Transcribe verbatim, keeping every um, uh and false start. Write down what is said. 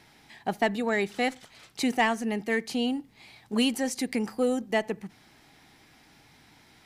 of February fifth, two thousand thirteen, leads us to conclude that the